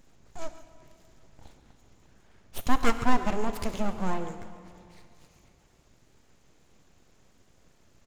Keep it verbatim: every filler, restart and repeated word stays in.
Что такое Бермудский треугольник?